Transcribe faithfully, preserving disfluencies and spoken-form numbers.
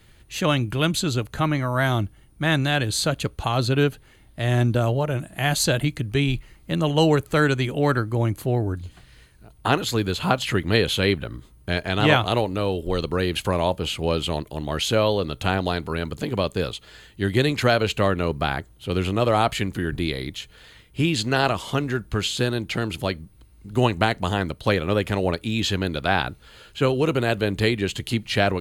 showing glimpses of coming around. Man, that is such a positive, and uh, what an asset he could be in the lower third of the order going forward. Honestly, this hot streak may have saved him. And I, yeah. don't, I don't know where the Braves front office was on, on Marcell and the timeline for him, but think about this. You're getting Travis d'Arnaud back, so there's another option for your D H. He's not one hundred percent in terms of like going back behind the plate. I know they kind of want to ease him into that. So it would have been advantageous to keep Chadwick